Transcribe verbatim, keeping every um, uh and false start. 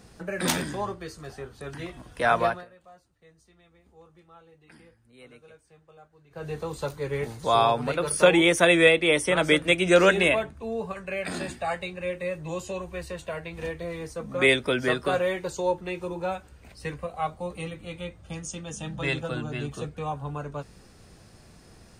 Hundred rupees सौ rupees में सिर्फ सर जी। क्या बात है। हमारे पास फैंसी में भी और भी माल है, देखिए ये अलग अलग सैंपल आपको दिखा देता हूँ सबके रेट। वाह, मतलब सर ये सारी वैरायटी ऐसे ना बेचने की जरूरत नहीं है। टू हंड्रेड से स्टार्टिंग रेट है, दो सौ रूपये से स्टार्टिंग रेट है ये सब। बिल्कुल बिल्कुल रेट शो ऑफ नहीं करूंगा, सिर्फ आपको एक एक फैंसी में सैंपल दिखा दूंगा। देख सकते हो आप हमारे पास